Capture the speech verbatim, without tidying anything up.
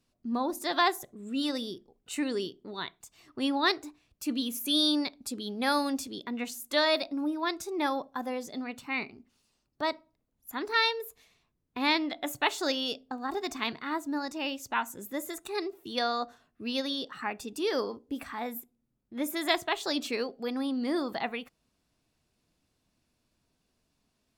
most of us really, truly want. We want to be seen, to be known, to be understood, and we want to know others in return. But sometimes, and especially a lot of the time as military spouses, this is, can feel really hard to do, because this is especially true when we move every